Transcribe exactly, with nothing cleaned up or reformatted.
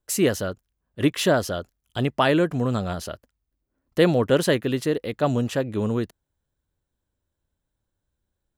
Taxi आसात, रिक्षा आसात आनी पायलट म्हुणून हांगा आसात. ते मोटरसायकलीचेर एका मनशाक घेवन वयत